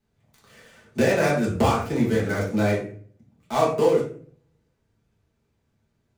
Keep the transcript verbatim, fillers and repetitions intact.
Then I had this boxing event last night, outdoors.